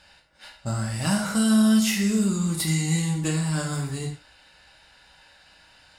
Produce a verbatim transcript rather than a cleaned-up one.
А я хочу тебя.